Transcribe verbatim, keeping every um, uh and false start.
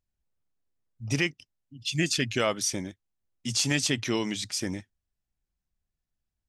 Direkt içine çekiyor abi seni. İçine çekiyor o müzik seni.